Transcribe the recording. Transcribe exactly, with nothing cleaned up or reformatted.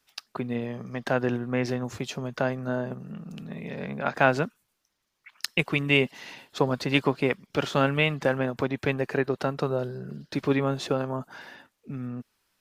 quindi metà del mese in ufficio, metà in, in, a casa. E quindi insomma ti dico che personalmente, almeno poi dipende credo tanto dal tipo di mansione, ma mh,